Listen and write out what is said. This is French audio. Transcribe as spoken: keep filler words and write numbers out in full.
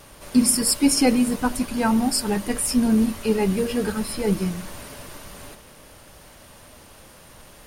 Il se spécialise particulièrement sur la taxinomie et la biogéographie indienne.